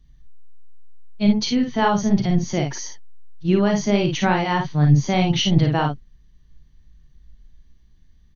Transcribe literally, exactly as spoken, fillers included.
In two thousand six, U S A Triathlon sanctioned about